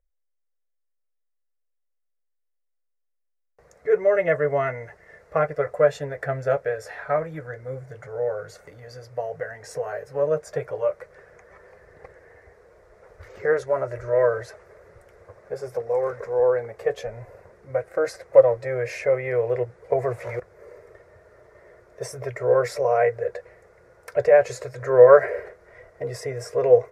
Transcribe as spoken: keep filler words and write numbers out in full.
Good morning, everyone. Popular question that comes up is, how do you remove the drawers that uses ball bearing slides? Well, let's take a look. Here's one of the drawers. This is the lower drawer in the kitchen. But first, what I'll do is show you a little overview. This is the drawer slide that attaches to the drawer, and you see this little